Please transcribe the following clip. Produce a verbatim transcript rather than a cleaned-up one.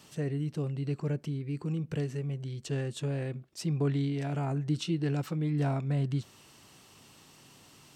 serie di tondi decorativi con imprese medicie, cioè simboli araldici della famiglia Medici.